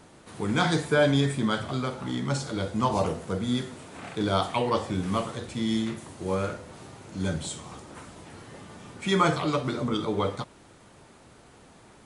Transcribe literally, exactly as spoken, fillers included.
والناحية الثانية فيما يتعلق بمسألة نظر الطبيب إلى عورة المرأة ولمسها. فيما يتعلق بالأمر الأول